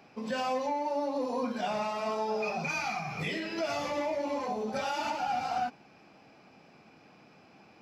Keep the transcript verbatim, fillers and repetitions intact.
جاؤ